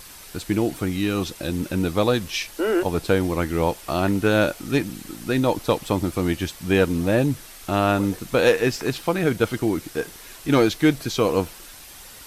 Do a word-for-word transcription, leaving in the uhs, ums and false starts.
It's been open for years in, in the village mm. of the town where I grew up, and uh, they they knocked up something for me just there and then. And but it's it's funny how difficult, it, you know. It's good to sort of